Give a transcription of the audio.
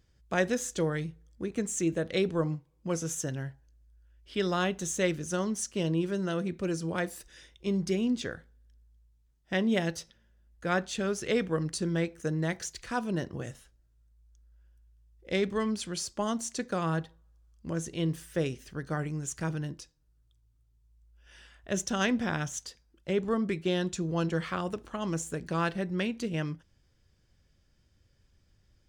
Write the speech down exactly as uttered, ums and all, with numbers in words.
By this story, we can see that Abram was a sinner. He lied to save his own skin, even though he put his wife in danger. And yet, God chose Abram to make the next covenant with. Abram's response to God was in faith regarding this covenant. As time passed, Abram began to wonder how the promise that God had made to him